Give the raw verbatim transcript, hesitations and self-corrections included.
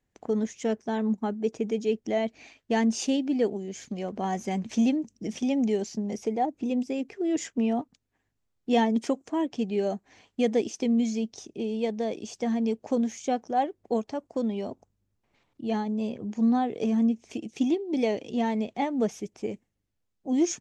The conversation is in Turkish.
konuşacaklar, muhabbet edecekler. Yani şey bile uyuşmuyor bazen. Film film diyorsun mesela, film zevki uyuşmuyor. Yani çok fark ediyor. Ya da işte müzik, e, ya da işte hani konuşacaklar, ortak konu yok. Yani bunlar, e, hani fi- film bile, yani en basiti uyuşmuyor.